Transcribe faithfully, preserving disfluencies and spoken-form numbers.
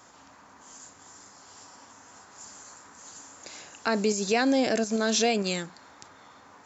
обезьяны размножение